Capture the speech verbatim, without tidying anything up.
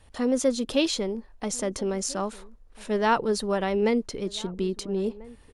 Time is education, I said to myself, for that was what I meant it should be to me.